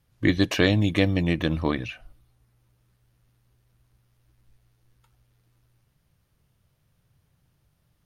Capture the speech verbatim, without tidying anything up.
Bydd y trên ugain munud yn hwyr.